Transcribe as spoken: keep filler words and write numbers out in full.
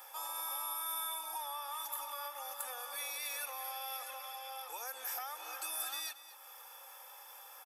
والحمد لله.